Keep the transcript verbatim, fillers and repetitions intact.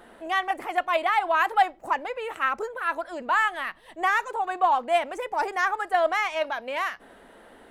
งานมันใครจะไปได้วะทำไมขวัญไม่ไปหาพึ่งพาคนอื่นบ้างอะน้าก็โทรไปบอกเด็ไม่ใช่ปล่อยให้น้าเขามาเจอแม่เองแบบเนี้ย